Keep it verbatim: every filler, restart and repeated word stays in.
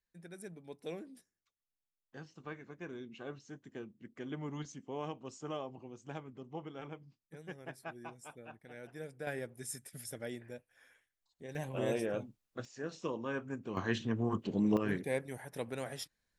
انت نازل بالبنطلون؟ يا اسطى فاكر فاكر مش عارف الست كانت بتتكلمه روسي، فهو بص لها قام غمس لها من ضربه بالقلم. يا نهار اسود يا اسطى، ده كان هيودينا في داهيه ابن ست في سبعين ده. يا لهوي يا اه يا اسطى. عم. بس يا اسطى والله يا ابني انت وحشني موت والله. وانت يا ابني وحياة ربنا وحشني.